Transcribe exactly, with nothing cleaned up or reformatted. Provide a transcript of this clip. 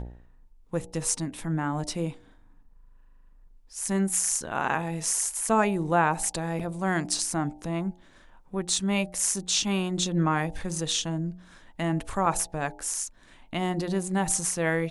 with distant formality. Since I saw you last, I have learnt something which makes a change in my position and prospects, and it is necessary